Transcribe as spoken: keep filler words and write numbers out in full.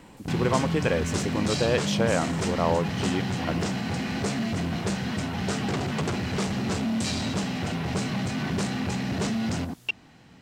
Ci volevamo chiedere se secondo te c'è ancora oggi una...